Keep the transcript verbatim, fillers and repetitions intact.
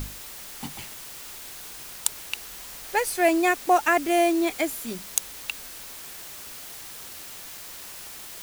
Fesre nyakpɔ aɖee nye esi.